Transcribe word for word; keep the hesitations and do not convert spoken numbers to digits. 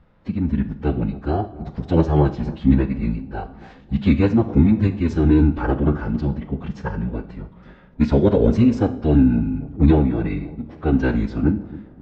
튀김들이 붙다 보니까 국정화 상황에서 기민하게 되어있다. 이렇게 얘기하지만 국민들께서는 바라보는 감정들이 꼭 그렇진 않은 것 같아요. 근데 적어도 어제 있었던 운영위원회 국감 자리에서는